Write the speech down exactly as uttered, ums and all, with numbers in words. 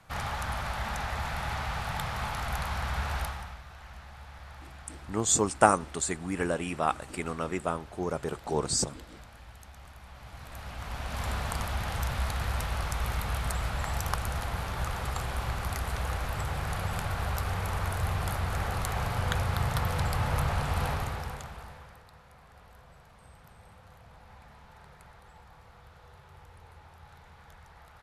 Non soltanto seguire la riva che non aveva ancora percorsa.